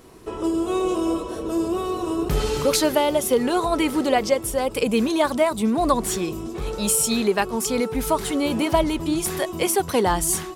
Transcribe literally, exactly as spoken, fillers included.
Courchevel, c'est le rendez-vous de la jet-set et des milliardaires du monde entier. Ici, les vacanciers les plus fortunés dévalent les pistes et se prélassent.